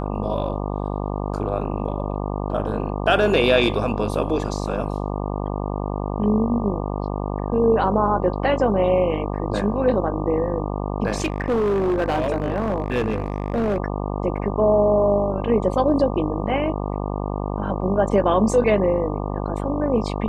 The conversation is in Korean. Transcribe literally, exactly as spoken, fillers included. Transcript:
뭐 그런 뭐 다른 다른 에이아이도 한번 써보셨어요? 음, 그 아마 몇 달 전에 그 네, 중국에서 만든 네, 딥시크가 나왔잖아요. 네네, 네, 그- 이제 그거를 이제 써본 적이 있는데, 아, 뭔가 제 마음속에는 약간 성능이 지피티